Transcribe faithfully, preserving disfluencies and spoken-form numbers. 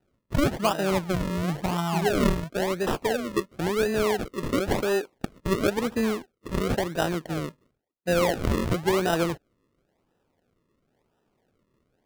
This the scale of the polygonal is also everything is organic. Uh,